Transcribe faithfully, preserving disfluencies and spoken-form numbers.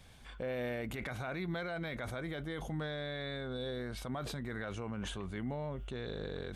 Ε, και καθαρή ημέρα, ναι, καθαρή, γιατί έχουμε, ε, σταμάτησαν και εργαζόμενοι στο Δήμο και